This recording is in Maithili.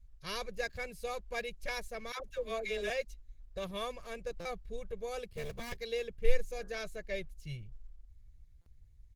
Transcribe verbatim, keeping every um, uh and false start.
आब जखन सब परीक्षा समाप्त भऽ गेल अछि तऽ हम अन्ततः फुटबॉल खेलबाक लेल फेरसँ जा सकैत छी।